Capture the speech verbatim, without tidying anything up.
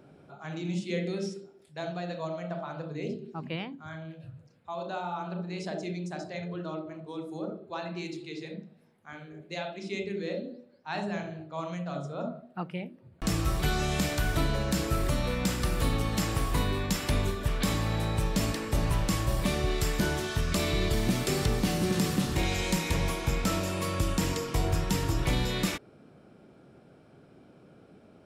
and initiatives done by the government of Andhra Pradesh. Okay. And how the Andhra Pradesh achieving sustainable development goal for quality education, and they appreciated well as and government also. Okay.